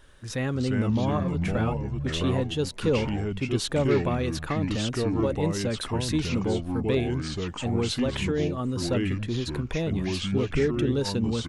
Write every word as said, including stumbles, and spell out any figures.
examining the maw of a trout which he had just killed to discover by its contents what insects were seasonable for bait, and was lecturing on the subject to his companions, who appeared to listen with